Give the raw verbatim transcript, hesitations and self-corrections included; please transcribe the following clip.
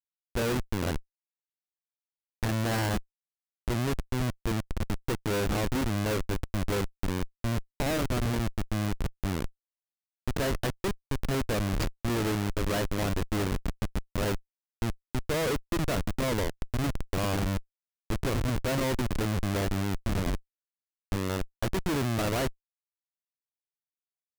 very human. And uh, in this instance in particular, and I really know that he was all on him to be with me. Because I think the program was feeling the right one to deal with. Like, it's all, it's been done solo. He's gone. He's done all these things and then, you know, uh, I think it in my life.